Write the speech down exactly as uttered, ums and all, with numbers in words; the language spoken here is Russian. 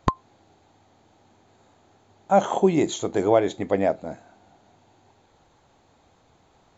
охуеть что ты говоришь непонятно